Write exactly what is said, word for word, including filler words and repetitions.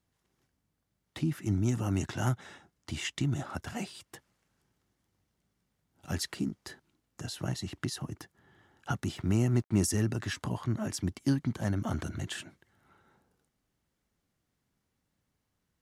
Tief in mir war mir klar, die Stimme hat recht. Als Kind, das weiß ich bis heute, habe ich mehr mit mir selber gesprochen als mit irgendeinem anderen Menschen.